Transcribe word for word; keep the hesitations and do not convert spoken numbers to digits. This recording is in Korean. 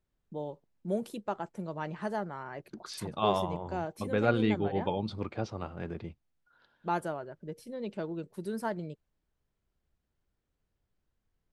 뭐 몽키바 같은 거 많이 하잖아. 이렇게 꽉 그치. 아, 잡고 어, 어. 있으니까 막 티도 생긴단 매달리고 말이야. 막 엄청 그렇게 하잖아, 애들이. 맞아, 맞아. 근데 티눈이 결국엔 굳은 살이니까